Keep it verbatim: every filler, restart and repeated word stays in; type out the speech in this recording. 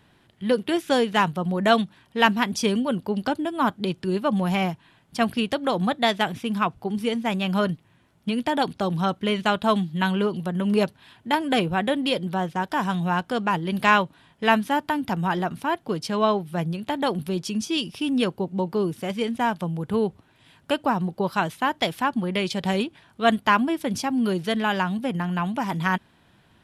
Lượng tuyết rơi giảm vào mùa đông, làm hạn chế nguồn cung cấp nước ngọt để tưới vào mùa hè, trong khi tốc độ mất đa dạng sinh học cũng diễn ra nhanh hơn. Những tác động tổng hợp lên giao thông, năng lượng và nông nghiệp đang đẩy hóa đơn điện và giá cả hàng hóa cơ bản lên cao, làm gia tăng thảm họa lạm phát của châu Âu và những tác động về chính trị khi nhiều cuộc bầu cử sẽ diễn ra vào mùa thu. Kết quả một cuộc khảo sát tại Pháp mới đây cho thấy gần tám mươi phần trăm người dân lo lắng về nắng nóng và hạn hán.